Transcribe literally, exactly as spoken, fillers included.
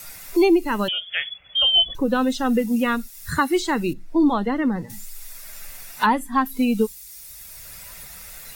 نمیتوانم کدامشان بگویم خفه شوید، او مادر من است. از هفته دو